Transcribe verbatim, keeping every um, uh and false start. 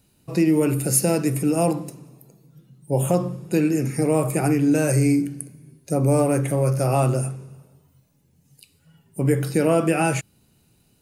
والفساد في الأرض وخط الانحراف عن الله تبارك وتعالى. وباقتراب عاشوراء